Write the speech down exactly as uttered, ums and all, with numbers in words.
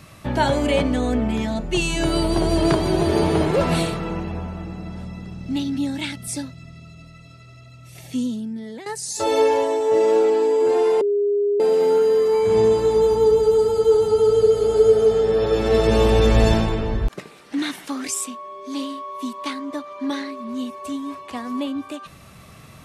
Paure non ne ho più. Nel mio razzo, fin lassù. Ma forse levitando magneticamente